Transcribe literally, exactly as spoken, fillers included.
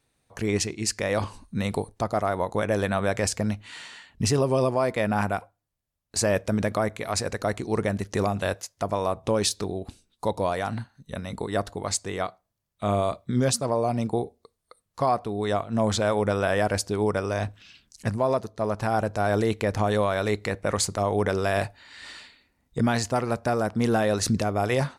kriisi iskee jo niin kuin takaraivoa, kun edellinen on vielä kesken, niin, niin silloin voi olla vaikea nähdä se, että miten kaikki asiat ja kaikki urgentit tilanteet tavallaan toistuu koko ajan ja niin kuin jatkuvasti ja ö, myös tavallaan niin kuin kaatuu ja nousee uudelleen ja järjestyy uudelleen. Että vallatut tallet häädetään ja liikkeet hajoaa ja liikkeet perustetaan uudelleen. Ja mä en siis tarkoita tällä, että millään ei olisi mitään väliä,